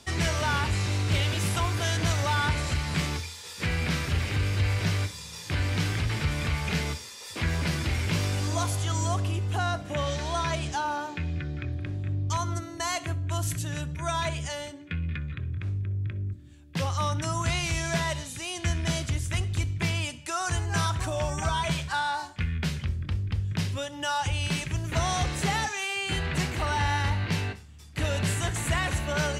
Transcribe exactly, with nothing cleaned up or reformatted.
Not even Voltaire declare could successfully